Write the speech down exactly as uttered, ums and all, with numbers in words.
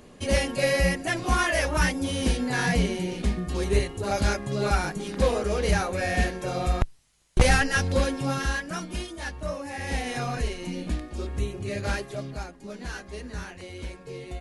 Gachoka kuna denare.